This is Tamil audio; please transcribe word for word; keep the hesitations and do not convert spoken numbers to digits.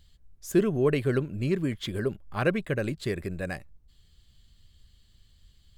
சிறு ஓடைகளும் நீர்வீழ்ச்சிகளும் அரபிக் கடலைச் சேர்க்கின்றன.